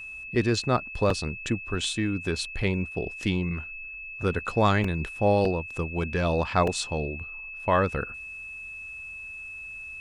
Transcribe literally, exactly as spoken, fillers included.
It is not pleasant to pursue this painful theme, the decline and fall of the Waddell household, farther.